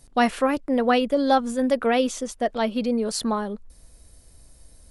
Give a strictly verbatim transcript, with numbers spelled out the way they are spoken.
Why frighten away the loves and the graces that lie hid in your smile?